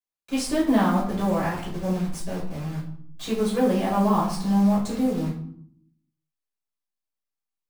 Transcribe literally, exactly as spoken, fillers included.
She stood now at the door after the woman had spoken. She was really at a loss to know what to do.